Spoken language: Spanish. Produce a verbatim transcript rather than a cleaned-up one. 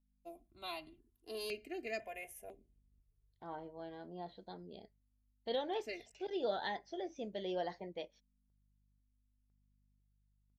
mal. Y creo que era por eso. Ay, bueno, amiga, yo también. Pero no es, sí. yo digo, yo siempre le digo a la gente,